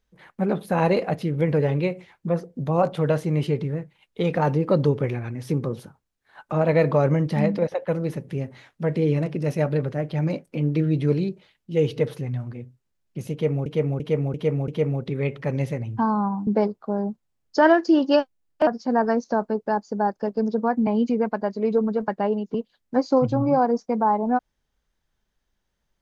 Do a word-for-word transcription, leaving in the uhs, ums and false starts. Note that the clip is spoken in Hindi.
मतलब सारे अचीवमेंट हो जाएंगे। बस बहुत छोटा सा इनिशिएटिव है, एक आदमी को दो पेड़ लगाने, सिंपल सा। और अगर गवर्नमेंट चाहे तो हम्म। ऐसा कर भी सकती है। बट यही है ना कि जैसे आपने बताया कि हमें इंडिविजुअली ये स्टेप्स लेने होंगे, किसी के मूड के मूड के मूड के मूड के मोटिवेट करने से नहीं। हाँ बिल्कुल। चलो ठीक है। बहुत अच्छा लगा इस टॉपिक पे आपसे बात करके, मुझे बहुत नई चीजें पता चली जो मुझे पता ही नहीं थी। मैं सोचूंगी हम्म। और इसके बारे में।